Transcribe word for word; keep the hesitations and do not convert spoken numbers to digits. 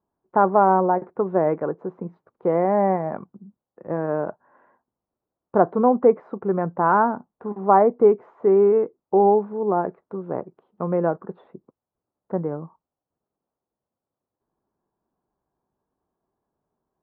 Tava lactovega, ela disse assim: "Se tu quer, hã, pra tu não ter que suplementar, tu vai ter que ser ovo lactoveg, é o melhor pra ti", entendeu?